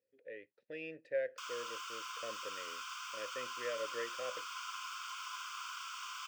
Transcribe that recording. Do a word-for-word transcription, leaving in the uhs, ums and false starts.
a clean tech services company. And I think we have a great topic.